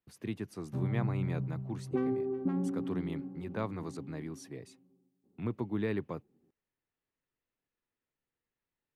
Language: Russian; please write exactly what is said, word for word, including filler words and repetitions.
встретиться с двумя моими однокурсниками, с которыми недавно возобновил связь. Мы погуляли по